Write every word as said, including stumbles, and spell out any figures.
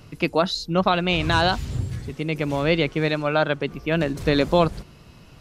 Es que Quash no farmee nada. Se tiene que mover y aquí veremos la repetición, el teleport